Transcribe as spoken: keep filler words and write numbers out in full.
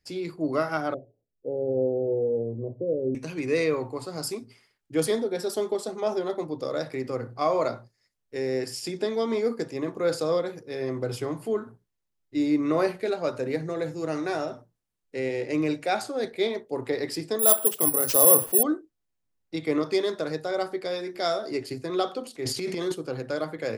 sí, jugar o, no sé, editas video, cosas así. Yo siento que esas son cosas más de una computadora de escritorio. Ahora, eh, sí tengo amigos que tienen procesadores en versión full y no es que las baterías no les duran nada. Eh, en el caso de que, porque existen laptops con procesador full y que no tienen tarjeta gráfica dedicada y existen laptops que sí tienen su tarjeta gráfica